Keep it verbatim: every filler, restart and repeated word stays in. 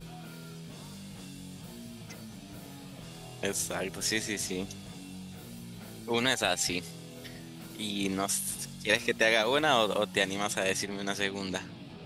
Exacto, sí, sí, sí. Una es así. Y no s- ¿quieres que te haga una o, o te animas a decirme una segunda?